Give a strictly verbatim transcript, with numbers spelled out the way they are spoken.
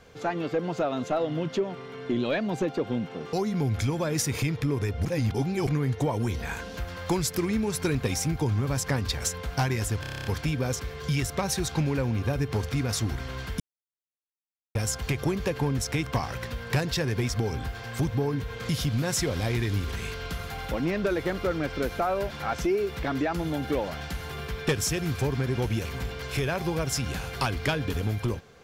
Años hemos avanzado mucho y lo hemos hecho juntos. Hoy Monclova es ejemplo de pura y uno en Coahuila. Construimos treinta y cinco nuevas canchas, áreas deportivas y espacios como la Unidad Deportiva Sur, que cuenta con skate park, cancha de béisbol, fútbol y gimnasio al aire libre. Poniendo el ejemplo en nuestro estado, así cambiamos Monclova. Tercer informe de gobierno. Gerardo García, alcalde de Monclova.